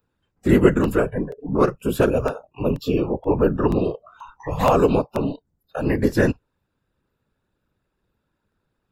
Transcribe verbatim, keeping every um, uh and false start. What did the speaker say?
Three bedroom flat అండి. Work చూశారు కదా, మంచి ఒక బెడ్రూమ్, హాల్, మొత్తం అన్ని డిజైన్